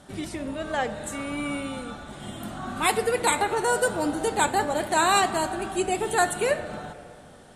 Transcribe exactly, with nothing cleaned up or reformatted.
কি সুন্দর লাগছে। মা একটু তুমি টাটা করে দাও তো বন্ধুদের, টাটা বলো। টাটা। তুমি কি দেখেছো আজকে?